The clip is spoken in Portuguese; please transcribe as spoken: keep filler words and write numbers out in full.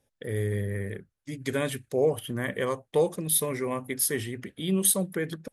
é, de grande porte, né? Ela toca no São João aqui de Sergipe e no São Pedro